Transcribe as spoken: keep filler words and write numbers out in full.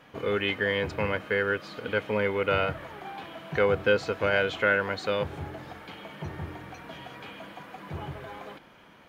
O D green. It's one of my favorites. I definitely would uh, go with this if I had a Strider myself.